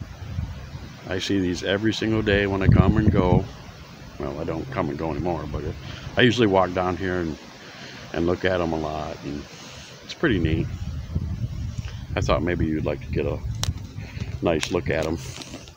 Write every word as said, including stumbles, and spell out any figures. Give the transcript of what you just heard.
I see these every single day when I come and go. Well, I don't come and go anymore, but it, I usually walk down here and, and look at them a lot, and it's pretty neat. I thought maybe you'd like to get a nice look at them.